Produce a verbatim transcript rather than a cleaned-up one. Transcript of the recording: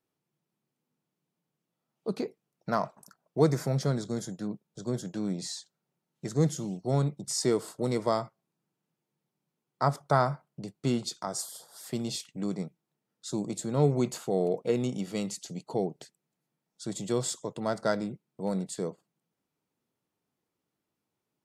Okay, now what the function is going to do is going to do is it's going to run itself whenever after the page has finished loading. So it will not wait for any event to be called. So it will just automatically run itself.